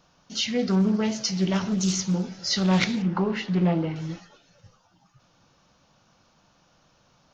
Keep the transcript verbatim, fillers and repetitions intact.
Situé dans l'ouest de l'arrondissement, sur la rive gauche de la Lenne.